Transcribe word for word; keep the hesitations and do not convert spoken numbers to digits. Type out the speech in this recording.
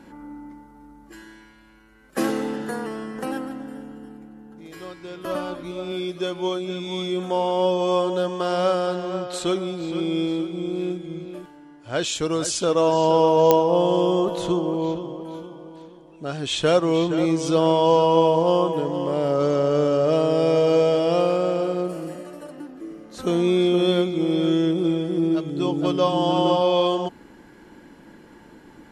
دلگیده و ایمان من تویی، حشر و صراط و محشر و میزان من تویی. عبد و غلام